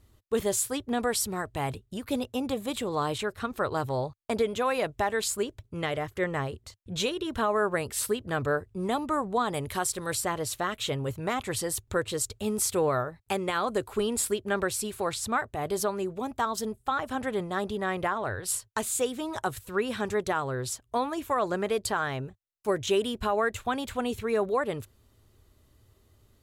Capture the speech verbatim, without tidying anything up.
With a Sleep Number Smart Bed, you can individualize your comfort level and enjoy a better sleep night after night. J D Power ranks Sleep Number number one in customer satisfaction with mattresses purchased in-store. And now the Queen Sleep Number C four Smart Bed is only one thousand five hundred ninety-nine dollars, a saving of three hundred dollars, only for a limited time. For J D Power twenty twenty-three award information,